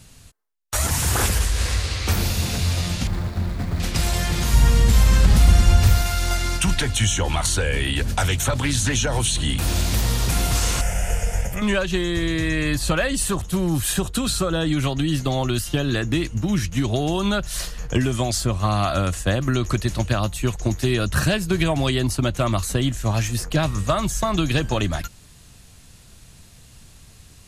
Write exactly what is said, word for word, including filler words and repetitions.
Toute l'actu sur Marseille avec Fabrice Desjarowski. Nuages et soleil, surtout, surtout soleil aujourd'hui dans le ciel des Bouches-du-Rhône. Le vent sera euh, faible. Côté température, comptez treize degrés en moyenne ce matin à Marseille. Il fera jusqu'à vingt-cinq degrés pour les max.